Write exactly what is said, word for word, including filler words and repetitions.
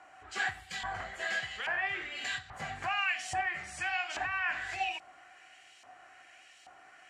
Ready? Five, six, seven, nine, four.